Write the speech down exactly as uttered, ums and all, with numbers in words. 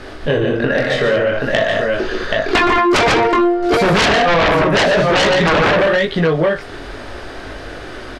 An, an extra, an extra. So that, uh, so that break, you know, break, you know, works.